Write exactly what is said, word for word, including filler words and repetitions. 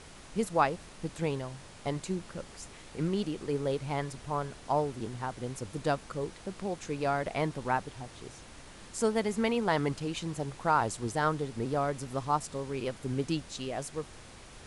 His wife, Petrino, and two cooks immediately laid hands upon all the inhabitants of the dovecote, the poultry yard, and the rabbit hutches, so that as many lamentations and cries resounded in the yards of the hostelry of the Medici as were